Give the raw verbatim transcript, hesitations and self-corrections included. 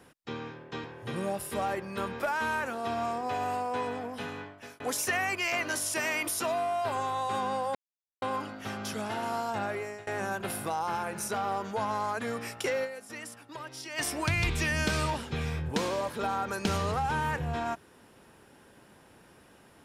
We're all fighting a battle, we're singing the same song, trying to find someone who cares as much as we do. We're all climbing the ladder.